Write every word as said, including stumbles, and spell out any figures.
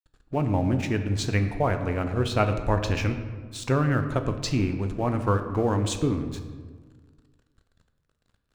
One moment she had been sitting quietly on her side of the partition, stirring her cup of tea with one of her Gorham spoons.